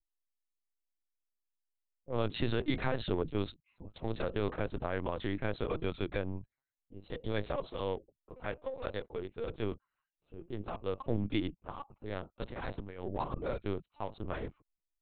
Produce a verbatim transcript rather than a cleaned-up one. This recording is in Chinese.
呃，其实一开始我就是我从小就开始打羽毛球，一开始我就是跟以前因为小时候不太懂那些规则，就随便找个空地打这样，而且还是没有网的，就超市买